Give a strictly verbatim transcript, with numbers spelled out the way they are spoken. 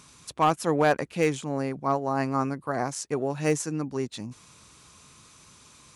Spots are wet occasionally while lying on the grass. It will hasten the bleaching.